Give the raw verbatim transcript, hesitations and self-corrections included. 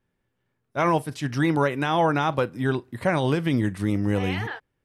I don't know if it's your dream right now or not, but you're you're kind of living your dream, really. Yeah.